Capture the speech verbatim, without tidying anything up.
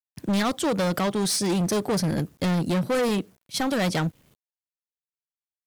你要做的高度适应这个过程，嗯、呃，也会相对来讲